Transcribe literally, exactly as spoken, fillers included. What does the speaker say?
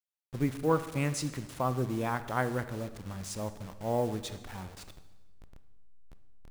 But before fancy could follow the act, I recollected myself and all which had passed.